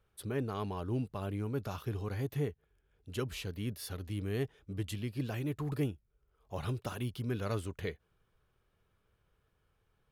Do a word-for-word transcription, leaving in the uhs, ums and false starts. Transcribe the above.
میں نامعلوم پاریوں میں داخل ہو رہے تھے جب شدید سردی میں بجلی کی لائنیں ٹوٹ گئیں اور ہم تاریکی میں لرز اٹھے۔